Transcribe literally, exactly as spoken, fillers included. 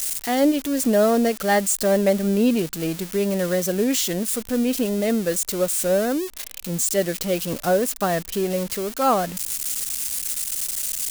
and it was known that Gladstone meant immediately to bring in a resolution for permitting members to affirm, instead of taking oath by appealing to a god.